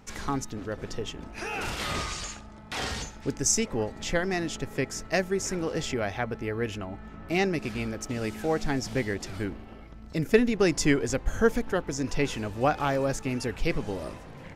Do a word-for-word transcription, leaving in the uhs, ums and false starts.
its constant repetition. With the sequel, Chair managed to fix every single issue I had with the original, and make a game that's nearly four times bigger to boot. Infinity Blade two is a perfect representation of what iOS games are capable of.